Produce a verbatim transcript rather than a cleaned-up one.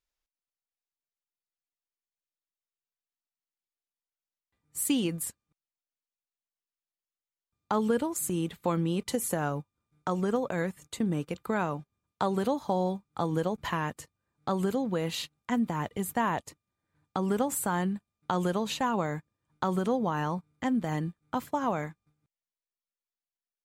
Seeds. A little seed for me to sow, a little earth to make it grow, a little hole, a little pat, a little wish, and that is that. A little sun, a little shower, a little while, and then a flower.